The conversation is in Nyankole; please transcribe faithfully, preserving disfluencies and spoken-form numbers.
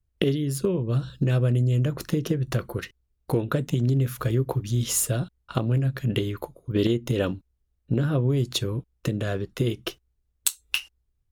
Erizooba naaba ninyenda kuteeka ebitakuri kwonka tinyine efuka y'okubyihisa hamwe n'akadeeya k'okubireeteramu. N'ahabw'ekyo tindabiteeke.